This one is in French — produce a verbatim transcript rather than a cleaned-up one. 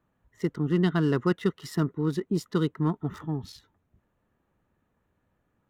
C'est en général la voiture qui s'impose historiquement en France.